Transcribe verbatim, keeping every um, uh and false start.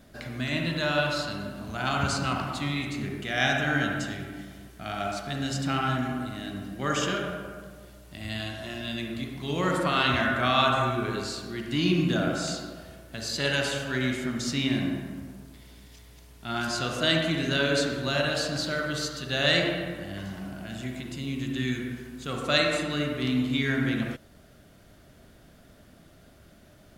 commanded us and allowed us an opportunity to gather and to uh, spend this time in worship and, and in glorifying our God who has redeemed us, has set us free from sin. Uh, so thank you to those who've led us in service today, and uh, as you continue to do so faithfully, being here and being a